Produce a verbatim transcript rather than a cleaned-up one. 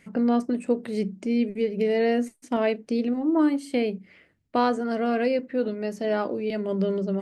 hakkında aslında çok ciddi bilgilere sahip değilim ama şey bazen ara ara yapıyordum. Mesela uyuyamadığım zaman